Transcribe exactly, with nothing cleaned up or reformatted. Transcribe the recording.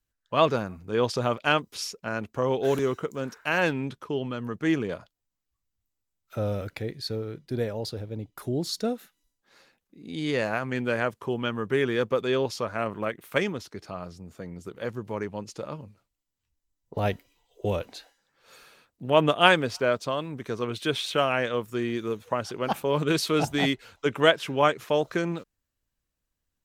Well done. They also have amps and pro audio equipment and cool memorabilia. Uh, okay, so do they also have any cool stuff? Yeah, I mean, they have cool memorabilia, but they also have like famous guitars and things that everybody wants to own. Like what? One that I missed out on because I was just shy of the, the price it went for. This was the, the Gretsch White Falcon.